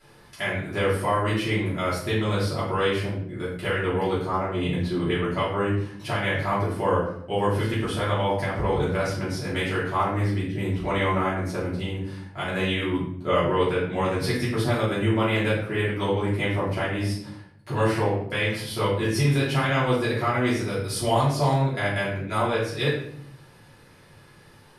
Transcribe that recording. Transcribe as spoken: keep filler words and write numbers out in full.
and their far-reaching uh, stimulus operation that carried the world economy into a recovery. China accounted for over fifty percent of all capital investments in major economies between twenty oh nine and seventeen. Uh, and then you uh, wrote that more than sixty percent of the new money and debt created globally came from Chinese commercial banks. So it seems that China was the economy's the, the swan song, and, and now that's it.